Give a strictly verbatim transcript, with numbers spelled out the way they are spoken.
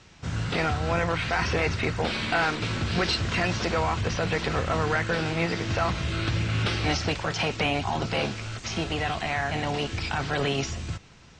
you know, whatever fascinates people, um, which tends to go off the subject of a, of a record and the music itself. This week we're taping all the big T V that'll air in the week of release.